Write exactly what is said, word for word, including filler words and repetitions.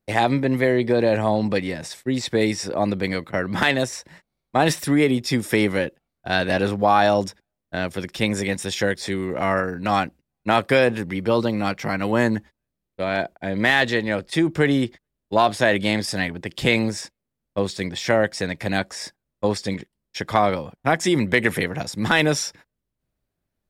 They haven't been very good at home, but yes, free space on the bingo card. Minus, minus three eighty-two favorite. Uh, that is wild uh, for the Kings against the Sharks, who are not not good, rebuilding, not trying to win. So I, I imagine, you know, two pretty lopsided games tonight with the Kings hosting the Sharks and the Canucks hosting Chicago. Canucks even bigger favorite house. Minus